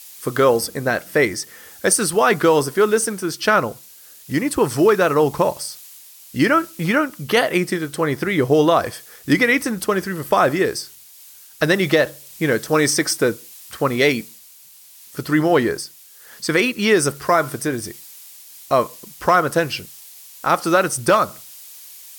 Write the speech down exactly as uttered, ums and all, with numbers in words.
for girls in that phase. This is why, girls, if you're listening to this channel, you need to avoid that at all costs. You don't you don't get eighteen to twenty-three your whole life. You get eighteen to twenty-three for five years. And then you get, you know, twenty-six to twenty-eight for three more years. So you have eight years of prime fertility, of prime attention. After that, it's done.